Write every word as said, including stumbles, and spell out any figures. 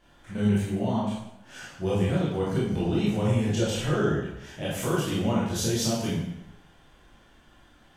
Noon if you want. Well, the other boy couldn't believe what he had just heard. At first he wanted to say something